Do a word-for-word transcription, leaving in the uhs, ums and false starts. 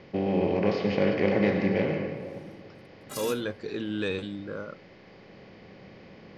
وراس مش عارف ايه الحاجات دي، فاهم؟ هقول لك ال ال